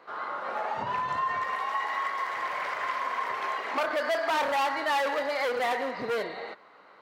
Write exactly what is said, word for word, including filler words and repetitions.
marka dad baa raadinaya wixii ay raadin jireen